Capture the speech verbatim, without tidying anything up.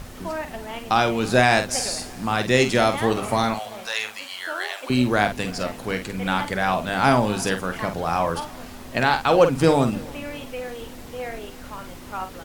I was at my day job for the final day of the year, and we wrap things up quick and knock it out. And I only was there for a couple hours, and I, I wasn't feeling